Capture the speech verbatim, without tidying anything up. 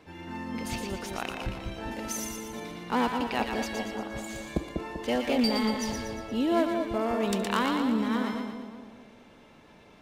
I guess he looks like this. I'll pick up this box. They'll get mad. You are boring. I am not.